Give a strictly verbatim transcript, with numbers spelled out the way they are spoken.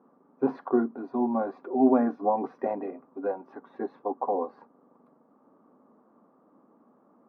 This group is almost always long-standing within successful cores.